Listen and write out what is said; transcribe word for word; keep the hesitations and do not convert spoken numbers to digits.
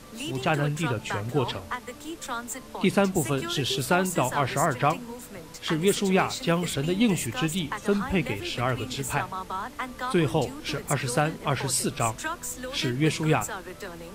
无加能地的全过程。第三部分是十三到二十二章，是约书亚将神的应许之地分配给十二个支派。最后是二十三、二十四章，是约书亚